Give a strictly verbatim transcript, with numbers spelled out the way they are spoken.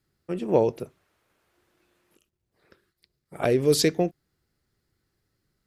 Então, de volta. Aí você